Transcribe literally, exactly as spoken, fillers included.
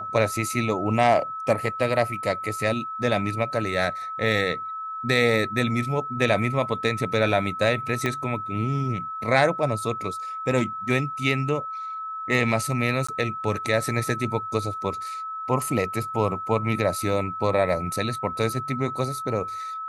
por así decirlo, una tarjeta gráfica que sea de la misma calidad, eh, de, del mismo, de la misma potencia, pero a la mitad del precio es como que mm, raro para nosotros. Pero yo entiendo eh, más o menos el por qué hacen este tipo de cosas, por, por fletes, por, por migración, por aranceles, por todo ese tipo de cosas, pero